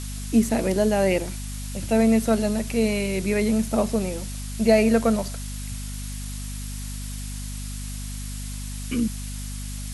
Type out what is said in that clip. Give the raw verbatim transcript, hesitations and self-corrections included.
Isabela Ladera, esta venezolana que vive allá en Estados Unidos. De ahí lo conozco.